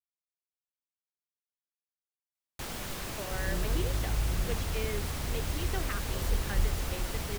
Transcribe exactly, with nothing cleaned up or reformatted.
for Magneto, which is makes me so happy because it's basically